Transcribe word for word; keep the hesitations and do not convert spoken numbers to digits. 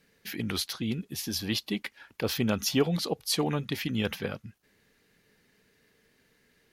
Industrien ist es wichtig, dass Finanzierungsoptionen definiert werden.